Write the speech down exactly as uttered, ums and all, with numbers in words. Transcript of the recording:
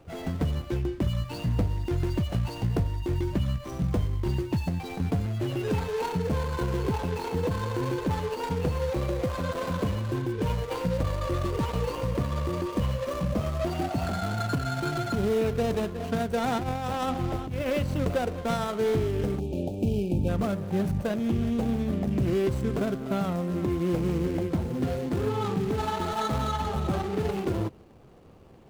രക്ഷക യേശു കർത്താവേ, മധ്യസ്ഥൻ യേശു കർത്താവേ.